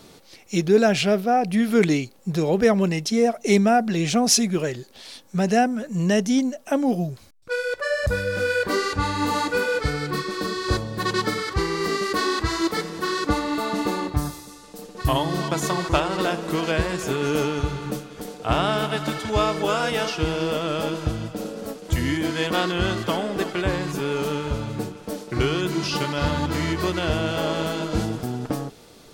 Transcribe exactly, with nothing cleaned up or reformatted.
et de la Java Duvelet de Robert Monestier, Aimable et Jean Ségurel. Madame Nadine Amourou. En passant par la Corrèze, arrête-toi voyageur, tu verras, ne t'en déplaise, le doux chemin du bonheur.